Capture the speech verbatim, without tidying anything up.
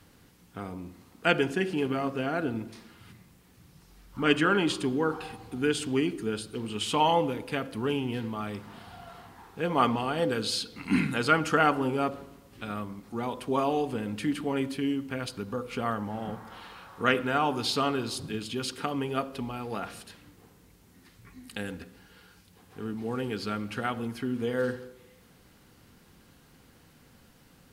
Um, I've been thinking about that, and my journeys to work this week, this, there was a song that kept ringing in my in my mind as as I'm traveling up um, Route twelve and two twenty-two past the Berkshire Mall. Right now, the sun is is just coming up to my left, and every morning as I'm traveling through there,